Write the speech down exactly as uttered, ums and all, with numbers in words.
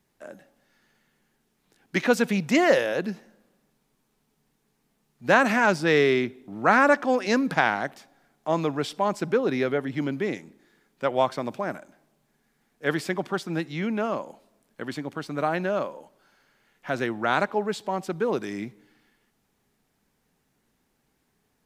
Because if he did, that has a radical impact on the responsibility of every human being that walks on the planet. Every single person that you know, every single person that I know, has a radical responsibility